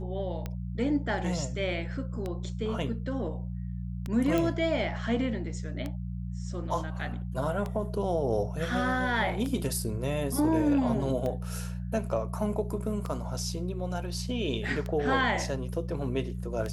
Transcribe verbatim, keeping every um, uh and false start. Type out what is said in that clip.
をレンタルして服を着ていくと、無料で入れるんですよね、その中に。なるほど。へえ、はい。いいですね、うそれ。あん。の、なんか韓国文化の発信にもなるし、旅行はい。者にとってもメリットがある